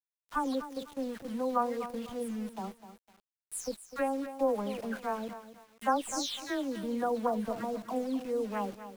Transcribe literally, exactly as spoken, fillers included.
I lift the tree could no longer contain himself. It sprang forward and cried, "Thou canst surely be no one but my own dear wife."